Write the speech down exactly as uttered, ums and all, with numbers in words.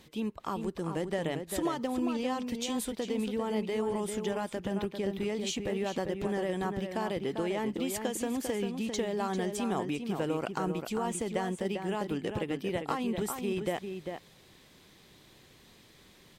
timp avut în vedere. Suma de un miliard cinci sute de milioane de euro sugerată pentru cheltuieli și perioada de punere în aplicare de doi ani riscă să nu se ridice la înălțimea obiectivelor ambițioase de a întări gradul de pregătire a industriei de